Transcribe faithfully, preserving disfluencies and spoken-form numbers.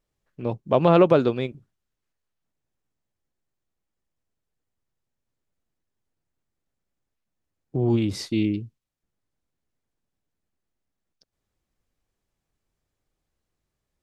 No, vamos a dejarlo para el domingo. Uy, sí.